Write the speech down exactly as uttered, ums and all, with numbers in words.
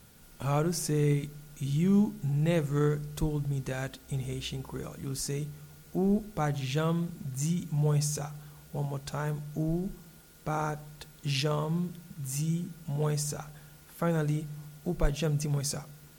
how to say you never told me that in Haitian Creole. You'll say ou pat jam di mwen sa. One more time, ou pat jam di mwen sa. Finally, ou pat jam di mwen sa.